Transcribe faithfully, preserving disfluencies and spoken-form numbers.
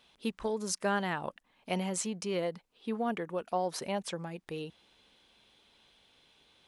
He pulled his gun out, and as he did, he wondered what Ulf's answer might be.